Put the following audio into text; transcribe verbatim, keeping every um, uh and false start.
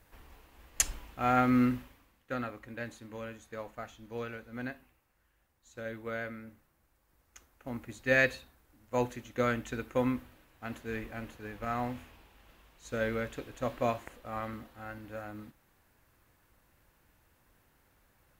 Um, don't have a condensing boiler, just the old-fashioned boiler at the minute. So um, pump is dead, voltage going to the pump and to the and to the valve. So I uh, took the top off um, and um,